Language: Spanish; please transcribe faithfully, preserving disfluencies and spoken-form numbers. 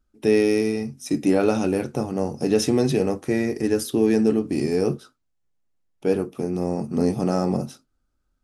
de si tira las alertas o no. Ella sí mencionó que ella estuvo viendo los videos, pero pues no, no dijo nada más.